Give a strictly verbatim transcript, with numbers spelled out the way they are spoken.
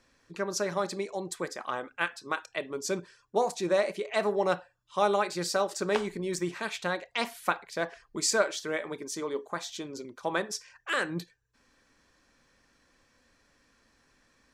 you can come and say hi to me on Twitter. I am at Matt Edmondson. Whilst you're there, if you ever want to highlight yourself to me, you can use the hashtag F Factor. We search through it and we can see all your questions and comments. And